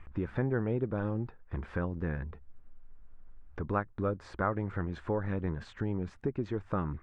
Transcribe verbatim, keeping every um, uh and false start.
The offender made a bound and fell dead, the black blood spouting from his forehead in a stream as thick as your thumb.